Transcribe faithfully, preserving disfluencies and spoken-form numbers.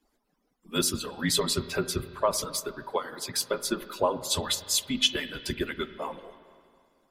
This is a resource-intensive process that requires expensive cloud-sourced speech data to get a good model.